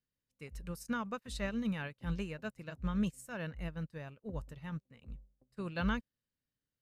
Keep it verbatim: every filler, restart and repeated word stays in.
då snabba försäljningar kan leda till att man missar en eventuell återhämtning. Tullarna